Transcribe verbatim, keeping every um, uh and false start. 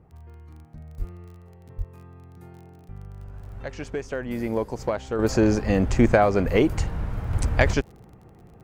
Extra Space started using local splash services in two thousand eight. Extra